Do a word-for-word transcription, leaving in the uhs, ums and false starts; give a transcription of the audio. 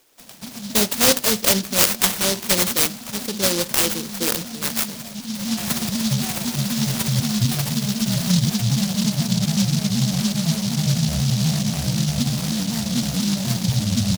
The type is input a whole painting, possibly with agency information.